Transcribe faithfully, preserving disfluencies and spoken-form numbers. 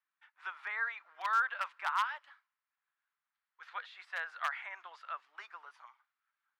the very word of God with what she says are handles of legalism